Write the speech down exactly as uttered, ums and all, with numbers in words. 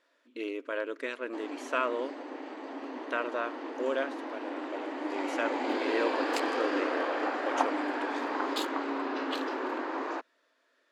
Eh, para lo que es renderizado, tarda horas para, para renderizar un video, por ejemplo, de ocho minutos.